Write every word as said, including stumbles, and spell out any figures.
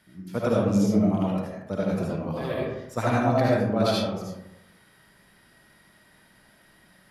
فترة من الزمن مرت بطريقة أخرى، صح أنها ما كانت مباشرة